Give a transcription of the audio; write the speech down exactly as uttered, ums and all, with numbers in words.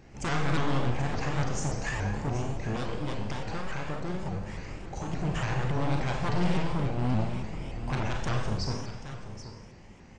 เจ้าน้องๆถ้าเราจะสอบถามคุณถึงเรื่องการเข้าหาตัวตู้ของคนที่คุณถามด้วยนะครับเพื่อที่ให้คุณมีความรักเจ้าสูงสุด